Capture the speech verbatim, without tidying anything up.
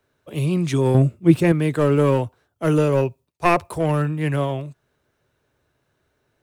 Angel, we can't make our little our little popcorn, you know,